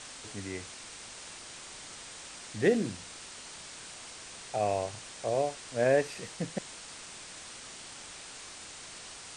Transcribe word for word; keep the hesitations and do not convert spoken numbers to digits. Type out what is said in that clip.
اسمي دي ايه؟ دل. اه اه ماشي.